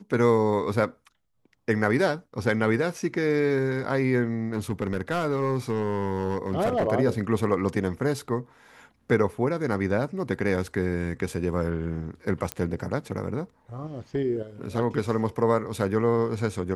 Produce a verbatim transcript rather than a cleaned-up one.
pero, o sea, en Navidad, o sea, en Navidad sí que hay en, en supermercados o, o en Ah, charcuterías, vale. incluso lo, lo tienen fresco, pero fuera de Navidad no te creas que, que se lleva el, el pastel de calacho, la verdad. Ah, sí, eh, Es algo aquí. que solemos probar, o sea, yo lo, es eso, yo